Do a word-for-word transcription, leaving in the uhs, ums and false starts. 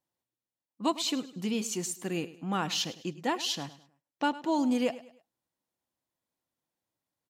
В общем, две сестры, Маша и Даша, пополнили